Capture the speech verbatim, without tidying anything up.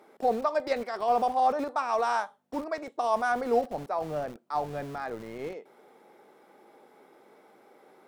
ผมต้องไปเปลี่ยนกับกรปภ.ด้วยหรือเปล่าล่ะคุณก็ไม่ติดต่อมาไม่รู้ผมจะเอาเงินเอาเงินมาเดี๋ยวนี้